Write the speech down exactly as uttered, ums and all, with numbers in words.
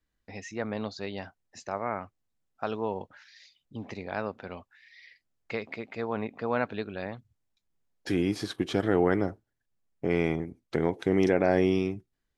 envejecía menos ella. Estaba algo intrigado, pero qué, qué, qué, boni- qué buena película, ¿eh? Sí, se escucha re buena. Eh, tengo que mirar ahí.